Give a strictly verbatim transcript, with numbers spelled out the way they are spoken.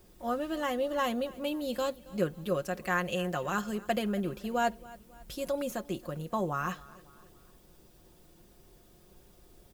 โอ๊ยไม่เป็นไรไม่เป็นไรไม่ไม่มีก็เดี๋ยวเดี๋ยวจัดการเองแต่ว่าเฮ้ยประเด็นมันอยู่ที่ว่าพี่ต้องมีสติกว่านี้เปล่าวะ